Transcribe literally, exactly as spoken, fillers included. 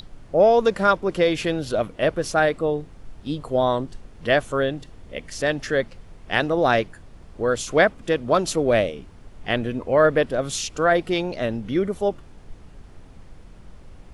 All the complications of epicycle, equant, deferent, eccentric, and the like were swept at once away, and an orbit of striking and beautiful